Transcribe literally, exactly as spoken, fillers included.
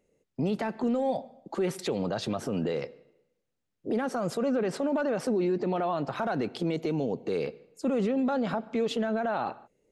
に択のクエスチョンを出しますんで、皆さんそれぞれその場ではすぐ言うてもらわんと腹で決めてもうて、それを順番に発表しながら、